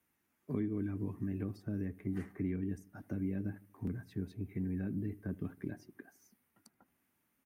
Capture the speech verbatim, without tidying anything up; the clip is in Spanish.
Oigo la voz melosa de aquellas criollas ataviadas con graciosa ingenuidad de estatuas clásicas.